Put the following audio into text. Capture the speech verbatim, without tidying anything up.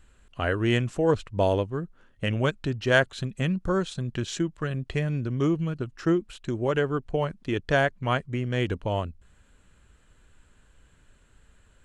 I reinforced Bolivar and went to Jackson in person to superintend the movement of troops to whatever point the attack might be made upon.